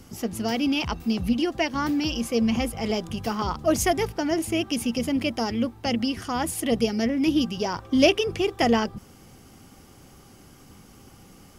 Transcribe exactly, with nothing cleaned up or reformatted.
सब्जवारी ने अपने वीडियो पैगाम में इसे महज अलहदगी कहा और सदफ कमल से किसी किस्म के ताल्लुक पर भी खास रद्द अमल नहीं दिया। लेकिन फिर तलाक